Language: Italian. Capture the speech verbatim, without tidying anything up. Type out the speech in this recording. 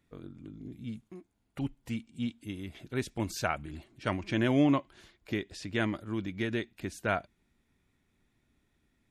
i, tutti i, i responsabili. Diciamo, ce n'è uno che si chiama Rudy Guede, che sta